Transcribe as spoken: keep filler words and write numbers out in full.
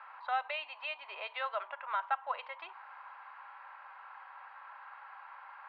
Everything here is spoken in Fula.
so a ɓeydi jeeɗiɗi e jogam totuma sappo e tati